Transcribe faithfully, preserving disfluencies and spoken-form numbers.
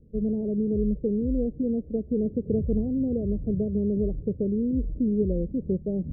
ومن العالمين المسلمين. وفي نشرتنا فكرة عامة لأن البرنامج الاحتفالي في ولاية صفة.